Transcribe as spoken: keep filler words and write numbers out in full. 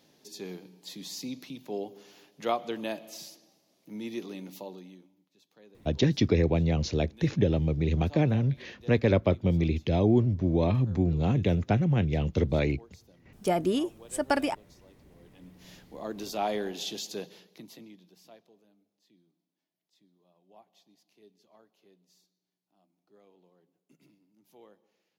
to, to see people drop their nets immediately and to follow you. Raja juga hewan yang selektif dalam memilih makanan. Mereka dapat memilih daun, buah, bunga, dan tanaman yang terbaik. Jadi, seperti our desire is just to continue to disciple them, to to uh, watch these kids, our kids, um, grow, Lord. For